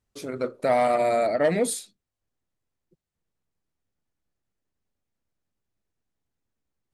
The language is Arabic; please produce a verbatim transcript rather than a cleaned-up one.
ده بتاع راموس.